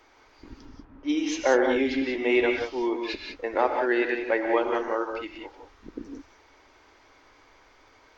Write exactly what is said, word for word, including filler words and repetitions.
These are usually made of hooves and operated by one or more people.